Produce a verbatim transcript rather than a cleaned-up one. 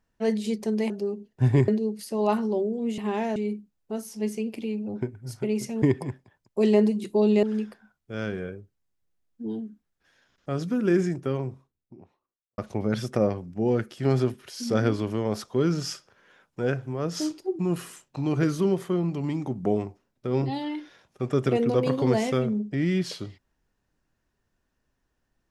ela digitando errado, olhando o celular longe, rádio. Nossa, vai ser incrível. Experiência única. Olhando, de- olhando única. Ai, ai. Hum. Mas beleza, então. A conversa tá boa aqui, mas eu vou precisar Uhum. resolver umas coisas, né? Então, Mas tá no, no resumo foi um domingo bom. Então, É, então tá foi um tranquilo, dá pra domingo leve, começar. né? Isso.